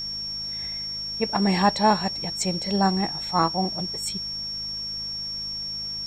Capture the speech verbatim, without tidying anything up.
Hebamme Hertha hat jahrzehntelange Erfahrung und sieht